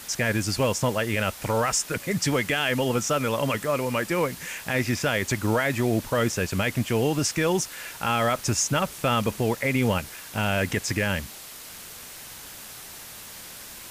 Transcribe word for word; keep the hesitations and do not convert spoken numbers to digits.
skaters as well. It's not like you're going to thrust them into a game. All of a sudden, they're like, oh my God, what am I doing? As you say, it's a gradual process of making sure all the skills are up to snuff uh, before anyone uh, gets a game.